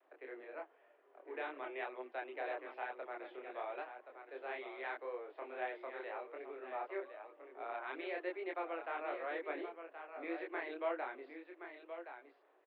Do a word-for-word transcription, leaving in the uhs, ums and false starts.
त्यतिखेर मेरो उडान भन्ने एल्बम चाहिँ निकालेको थियो, सायद तपाईँले सुन्नुभयो होला। त्यो चाहिँ यहाँको समुदाय सबैले हेल्प पनि गर्नुभएको थियो। हामी यद्यपि नेपालबाट टाढा रहे पनि म्युजिकमा इन्भल्भ हामी म्युजिकमा इन्भल्भ हामी